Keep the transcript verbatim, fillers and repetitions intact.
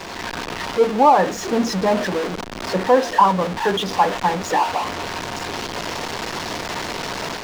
It was, incidentally, the first album purchased by Frank Zappa.